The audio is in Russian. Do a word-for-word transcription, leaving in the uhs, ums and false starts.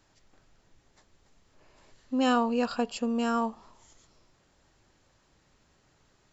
мяу я хочу мяу